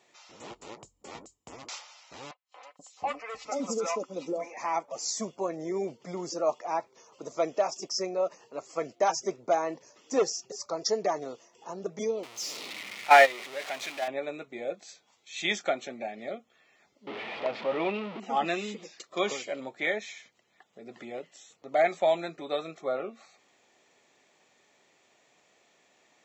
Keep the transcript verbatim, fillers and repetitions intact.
On today's Step in the Block, we have a super new blues rock act with a fantastic singer and a fantastic band. This is Kanchan Daniel and the Beards. Hi, we're Kanchan Daniel and the Beards. She's Kanchan Daniel. That's Varun, Anand, Kush and Mukesh. We're the Beards. The band formed in two thousand twelve.